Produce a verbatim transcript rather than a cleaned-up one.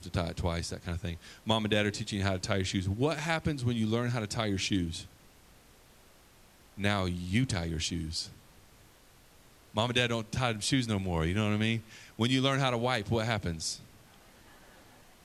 to tie it twice, that kind of thing. Mom and dad are teaching you how to tie your shoes. What happens when you learn how to tie your shoes? Now you tie your shoes. Mom and dad don't tie shoes no more, you know what I mean? When you learn how to wipe, what happens?